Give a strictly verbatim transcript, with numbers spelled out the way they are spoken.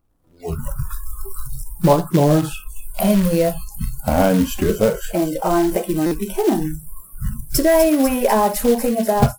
Mike Lawrence. And Leah. And Stuart Fox. And I'm Becky Marie Buchanan. Today we are talking about